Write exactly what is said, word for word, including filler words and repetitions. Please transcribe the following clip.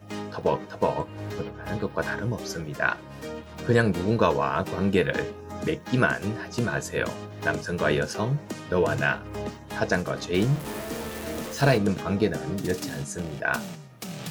터벅터벅 돌아가는 것과 다름없습니다. 그냥 누군가와 관계를 맺기만 하지 마세요. 남성과 여성, 너와 나, 타장과 죄인. 살아있는 관계는 이렇지 않습니다.